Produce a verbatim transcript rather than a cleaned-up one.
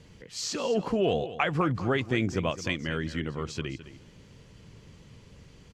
So cool. I've heard great things about Saint Mary's University.